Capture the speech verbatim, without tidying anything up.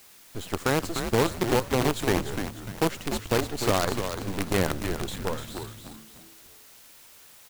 Mister Francis closed the book on his feet, pushed his plate aside, and began to discourse.